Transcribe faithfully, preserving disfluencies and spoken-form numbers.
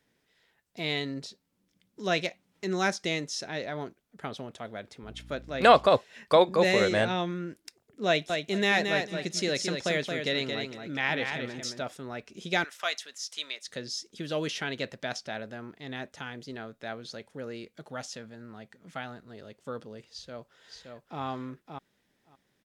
And like in The Last Dance, I, I won't I promise I won't talk about it too much, but like no, go go go they, for it, man. Um, like like in that, in that like, like you could see like some, like, players, some players were getting, were getting like, like mad at him and, and stuff, and like he got in fights with his teammates because he was always trying to get the best out of them, and at times, you know, that was like really aggressive and like violently, like verbally. So so um. um